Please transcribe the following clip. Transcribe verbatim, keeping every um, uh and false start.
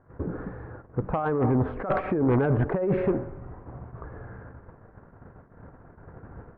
a time of instruction and education.